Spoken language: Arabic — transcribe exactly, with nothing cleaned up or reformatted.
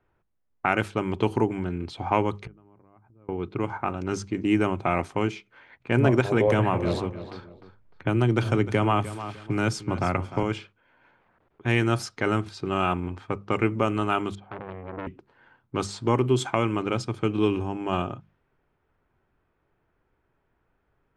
عارف لما تخرج من صحابك كده مرة واحدة وتروح على ناس جديدة ما تعرفهاش، كأنك اه داخل الموضوع الجامعة رخم قوي. بالظبط. كأنك داخل الجامعة في ناس ما تعرفهاش. هي نفس الكلام في ثانوية عامة، فاضطريت بقى إن أنا أعمل صحاب جديد. بس برضو صحاب المدرسة فضلوا اللي هم